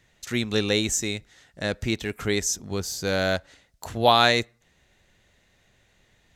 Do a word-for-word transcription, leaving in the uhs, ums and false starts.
extremely lazy. Uh, Peter Criss was uh, quite